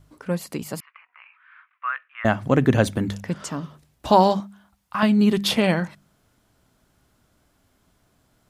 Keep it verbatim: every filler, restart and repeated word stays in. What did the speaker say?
그럴 수도 있었을 텐데. Yeah, what a good husband. 그쵸. Paul, I need a chair.